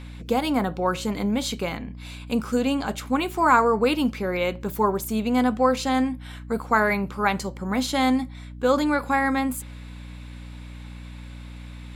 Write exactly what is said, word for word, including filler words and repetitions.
getting an abortion in Michigan, including a twenty-four hour waiting period before receiving an abortion, requiring parental permission, building requirements,